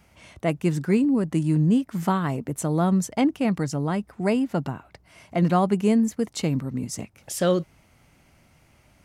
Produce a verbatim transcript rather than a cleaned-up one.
that gives Greenwood the unique vibe its alums and campers alike rave about. And it all begins with chamber music. So